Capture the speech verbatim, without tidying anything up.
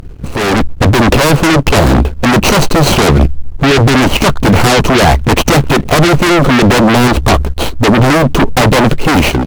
They have been carefully planned, and the trusted servant, who had been instructed how to act, extracted everything from the dead man's pockets that would lead to identification.